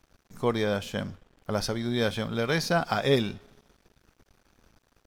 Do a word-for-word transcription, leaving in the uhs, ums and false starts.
misericordia de Hashem, a la sabiduría de Hashem. Le reza a él.